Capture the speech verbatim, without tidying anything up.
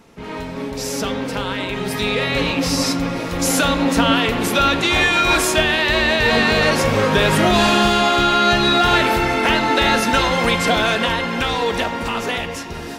Sometimes the ace, sometimes the deuces. There's one life and there's no return and no deposit.